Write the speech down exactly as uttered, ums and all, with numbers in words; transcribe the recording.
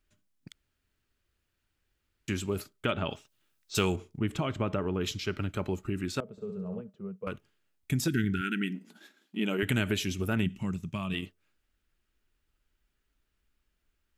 issues with gut health. So we've talked about that relationship in a couple of previous episodes, and I'll link to it. But considering that, I mean, you know, you're going to have issues with any part of the body.